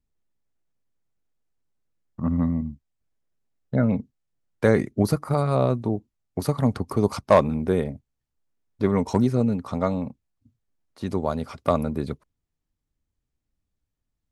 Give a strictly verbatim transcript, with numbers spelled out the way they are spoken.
음, 그냥 내가 오사카도, 오사카랑 도쿄도 갔다 왔는데, 이제 물론 거기서는 관광지도 많이 갔다 왔는데, 이제